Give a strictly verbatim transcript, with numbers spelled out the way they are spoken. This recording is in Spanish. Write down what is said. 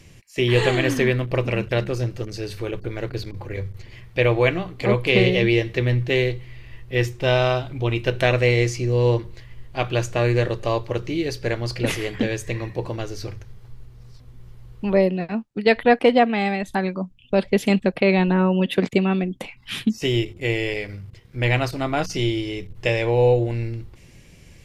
Sí, yo también estoy viendo portarretratos, entonces fue lo primero que se me ocurrió. Pero bueno, creo Ok. que evidentemente esta bonita tarde he sido aplastado y derrotado por ti. Esperemos que la siguiente vez tenga un poco más de suerte. Bueno, yo creo que ya me debes algo, porque siento que he ganado mucho últimamente. Sí, eh, me ganas una más y te debo un,